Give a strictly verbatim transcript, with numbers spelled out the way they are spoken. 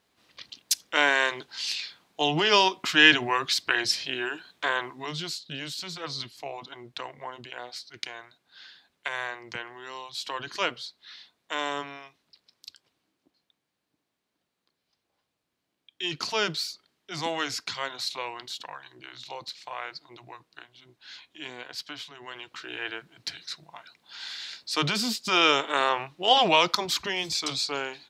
And well, we'll create a workspace here, and we'll just use this as a default and don't want to be asked again. And then we'll start Eclipse. Um, Eclipse is always kind of slow in starting. There's lots of files on the workbench, and yeah, especially when you create it, it takes a while. So this is the um, well, a welcome screen, so to say.